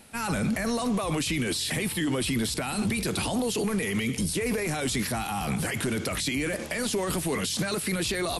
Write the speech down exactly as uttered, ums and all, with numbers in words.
Granen en landbouwmachines. Heeft u een machine staan? Biedt het handelsonderneming J W Huizinga aan. Wij kunnen taxeren en zorgen voor een snelle financiële